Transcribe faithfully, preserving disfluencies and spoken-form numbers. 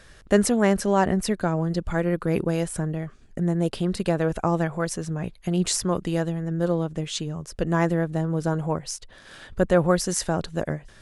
Then Sir Launcelot and Sir Gawain departed a great way asunder, and then they came together with all their horses' might, and each smote the other in the middle of their shields, but neither of them was unhorsed, but their horses fell to the earth.